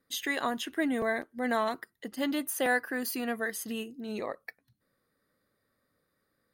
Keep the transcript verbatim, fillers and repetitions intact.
Street entrepreneur, Brannock attended Syracuse University, New York.